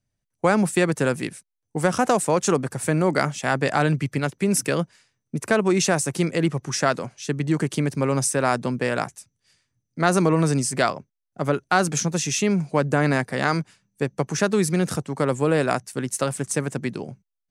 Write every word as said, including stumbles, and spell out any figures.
הוא היה מופיע בתל אביב, ובאחת ההופעות שלו בקפה נוגה, שהיה באלנבי פינת פינסקר, נתקל בו איש העסקים אלי פפושדו, שבדיוק הקים את מלון הסלע האדום באילת. מאז המלון הזה נסגר, אבל אז בשנות ה-שישים הוא עדיין היה קיים, ופפושדו הזמין את חתוקה לבוא לאילת ולהצטרף לצוות הבידור.